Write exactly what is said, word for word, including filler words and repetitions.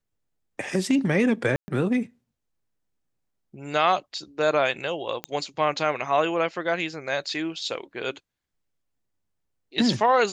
Has he made a bad movie? Not that I know of. Once Upon a Time in Hollywood, I forgot he's in that too. So good. As Hmm. far as